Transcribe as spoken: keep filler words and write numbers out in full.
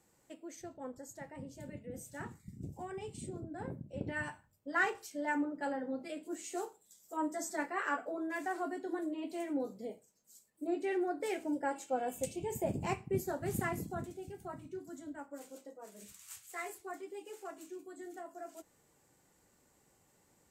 একুশশো পঞ্চাশ টাকা হিসাবে ড্রেসটা অনেক সুন্দর। এটা লাইট লেমন কালার মধ্যে একুশশো পঞ্চাশ টাকা। আর ওড়নাটা হবে তোমার নেটের মধ্যে, নেটের মধ্যে এরকম কাজ করা আছে, ঠিক আছে। এক পিস হবে, সাইজ ফর্টি থেকে ফর্টি টু পর্যন্ত আপনারা করতে পারবেন। সাইজ ফর্টি থেকে ফর্টি টু পর্যন্ত আপনারা